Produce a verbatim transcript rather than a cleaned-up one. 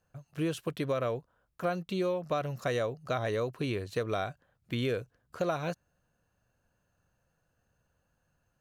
बृहस्पतिबाराव क्रान्तीय बारहुंखायाव गाहायाव फैयो जेब्ला बेयो खोलाहा